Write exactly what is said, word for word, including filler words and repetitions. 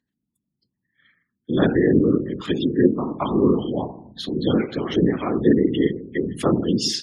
L'A D M est présidé par Arnaud Leroy, son directeur général délégué est Fabrice